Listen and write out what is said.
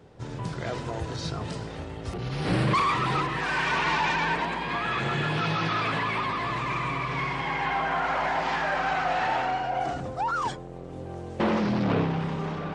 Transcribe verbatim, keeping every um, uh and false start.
Grab all this stuff.